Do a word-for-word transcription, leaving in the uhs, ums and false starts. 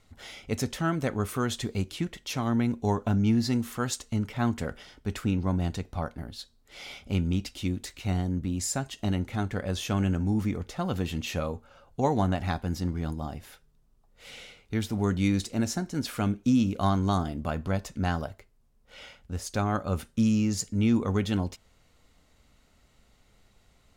It's a term that refers to a cute, charming, or amusing first encounter between romantic partners. A meet-cute can be such an encounter as shown in a movie or television show, or one that happens in real life. Here's the word used in a sentence from E! Online by Brett Malik. The star of E's new original